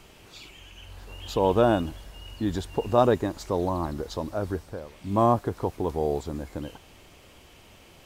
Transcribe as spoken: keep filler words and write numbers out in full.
So then you just put that against the line that's on every pair. Mark a couple of holes in it, in it.